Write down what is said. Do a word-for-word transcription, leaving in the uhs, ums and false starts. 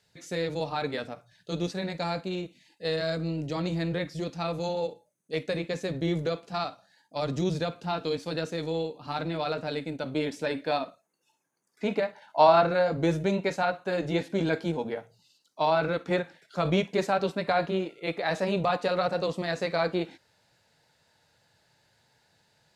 से वो हार गया था। तो दूसरे ने कहा कि जॉनी हेंड्रिक्स जो था वो एक तरीके से बीफ्ड अप था और जूस्ड अप था, तो इस वजह से वो हारने वाला था, लेकिन तब भी इट्स लाइक का ठीक है। और बिस्बिंग के साथ जीएसपी लकी हो गया। और फिर खबीब के साथ उसने कहा कि एक ऐसा ही बात चल रहा था, तो उसमें ऐसे कहा कि